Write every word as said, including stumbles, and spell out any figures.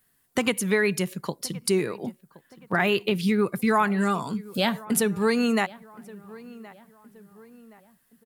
that gets very difficult to do, right? If you if you're on your own. Yeah. And so bringing that